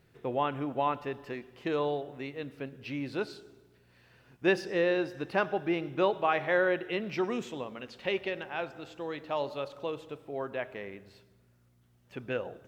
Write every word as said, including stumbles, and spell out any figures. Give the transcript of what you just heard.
the one who wanted to kill the infant Jesus. This is the temple being built by Herod in Jerusalem, and it's taken, as the story tells us, close to four decades to build.